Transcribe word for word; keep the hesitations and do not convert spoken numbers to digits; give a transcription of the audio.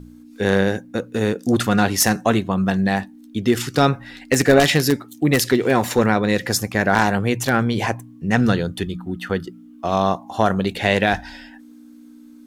ö, ö, útvonal, hiszen alig van benne időfutam. Ezek a versenyzők úgy néz ki, hogy olyan formában érkeznek erre a három hétre, ami hát nem nagyon tűnik úgy, hogy a harmadik helyre